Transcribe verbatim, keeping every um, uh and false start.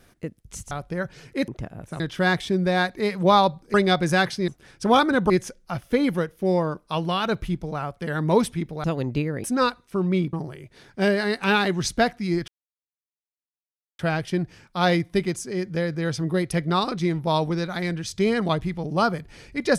It's out there. It's an attraction that, it, while bring up, is actually, so what I'm going to bring, it's a favorite for a lot of people out there, most people out there. So endearing. It's not for me only. I, I, I respect the attraction. I think it's, it, there, there's some great technology involved with it. I understand why people love it. It just